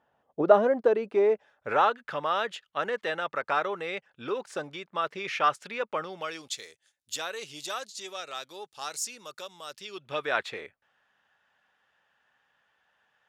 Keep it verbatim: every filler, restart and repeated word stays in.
ઉદાહરણ તરીકે, રાગ ખમાજ અને તેના પ્રકારોને લોક સંગીતમાંથી શાસ્ત્રીયપણું મળ્યું છે, જ્યારે હિજાઝ જેવા રાગો ફારસી મકમમાંથી ઉદ્ભવ્યા છે.